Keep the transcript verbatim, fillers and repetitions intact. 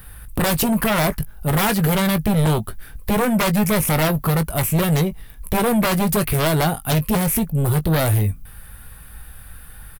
प्राचीन काळात राजघराण्यातील लोक तिरंदाजीचा सराव करत असल्याने तिरंदाजीच्या खेळाला ऐतिहासिक महत्त्व आहे.